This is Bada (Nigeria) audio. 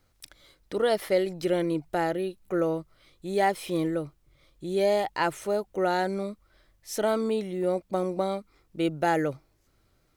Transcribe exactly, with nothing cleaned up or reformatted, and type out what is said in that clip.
Turefel jirani pari klo iya fien lo ye afue kloa nu sran million kpangban be ba lo.